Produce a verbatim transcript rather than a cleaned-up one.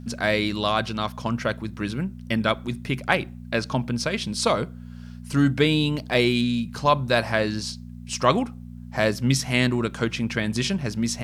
a large enough contract with Brisbane, end up with pick eight as compensation. So, through being a club that has struggled, has mishandled a coaching transition, has mishandled